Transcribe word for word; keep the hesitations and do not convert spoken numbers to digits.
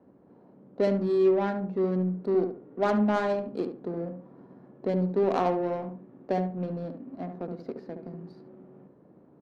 twenty-first June nineteen eighty-two, twenty-two hour ten minutes and forty-six seconds.